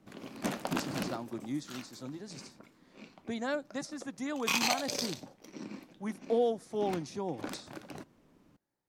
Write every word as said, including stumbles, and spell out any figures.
This doesn't sound good news for Easter Sunday, does it? But you know, this is the deal with humanity. We've all fallen short.